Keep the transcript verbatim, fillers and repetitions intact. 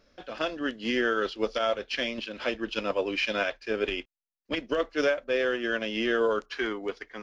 one hundred years without a change in hydrogen evolution activity. We broke through that barrier in a year or two with the